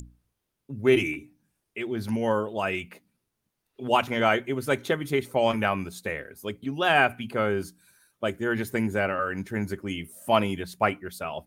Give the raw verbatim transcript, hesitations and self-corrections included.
witty. It was more like watching a guy. It was like Chevy Chase falling down the stairs. Like you laugh because like there are just things that are intrinsically funny despite yourself.